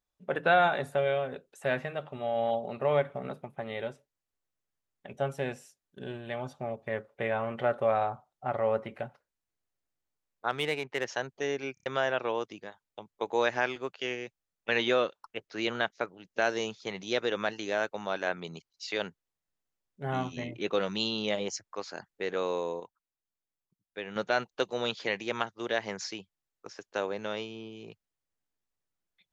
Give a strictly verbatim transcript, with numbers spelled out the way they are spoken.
Ahorita estoy, estoy haciendo como un rover con unos compañeros. Entonces le hemos como que pegado un rato a, a robótica. Ah, mira qué interesante el tema de la robótica. Tampoco es algo que, bueno, yo estudié en una facultad de ingeniería, pero más ligada como a la administración Ah, y, ok. y economía y esas cosas, pero, pero no tanto como ingeniería más duras en sí. Entonces está bueno ahí